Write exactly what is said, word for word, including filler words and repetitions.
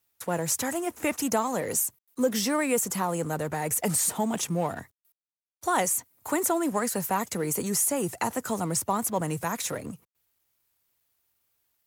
sweater starting at fifty dollars, luxurious Italian leather bags, and so much more. Plus, Quince only works with factories that use safe, ethical, and responsible manufacturing.